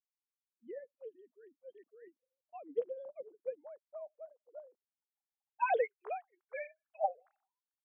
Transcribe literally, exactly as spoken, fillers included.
Yes, I agree, I agree. I'm gonna have to take myself back today. Alex, like you said, oh.